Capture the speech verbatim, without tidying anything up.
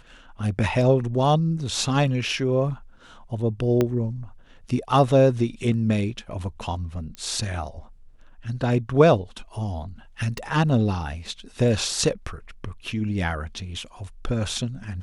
I beheld one the cynosure of a ballroom, the other the inmate of a convent cell, and I dwelt on and analysed their separate peculiarities of person and